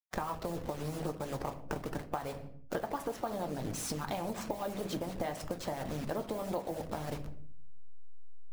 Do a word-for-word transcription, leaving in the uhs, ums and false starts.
un po' lungo quello proprio per fare la pasta sfoglia normalissima. È un foglio gigantesco, cioè rotondo o